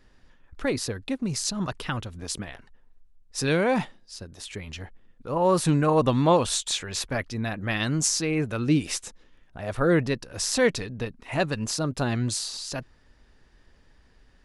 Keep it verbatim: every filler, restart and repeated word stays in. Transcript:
Pray, sir, give me some account of this man." "Sir," said the stranger, "those who know the most respecting that man say the least. I have heard it asserted that heaven sometimes set